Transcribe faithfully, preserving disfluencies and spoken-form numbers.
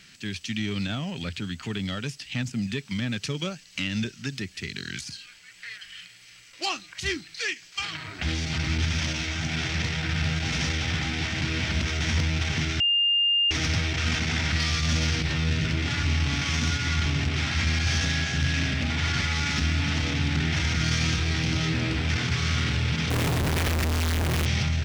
Their studio now, Elektra recording artist, Handsome Dick Manitoba, and The Dictators. One, two, three, four.